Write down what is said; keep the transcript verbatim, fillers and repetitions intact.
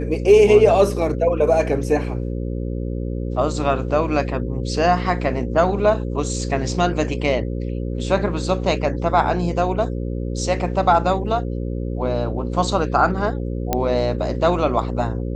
ايه هي قول. اصغر دولة بقى كمساحة؟ أصغر دولة كمساحة كانت دولة، بص كان اسمها الفاتيكان. مش فاكر بالظبط هي كانت تبع أنهي دولة، بس هي كانت تبع دولة و... وانفصلت عنها وبقت دولة لوحدها.